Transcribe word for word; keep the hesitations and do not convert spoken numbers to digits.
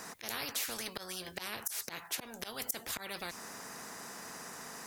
But I truly believe that spectrum, though it's a part of our